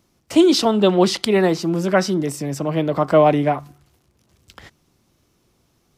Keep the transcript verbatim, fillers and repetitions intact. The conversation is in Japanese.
テンションでも押し切れないし難しいんですよね、その辺の関わりが。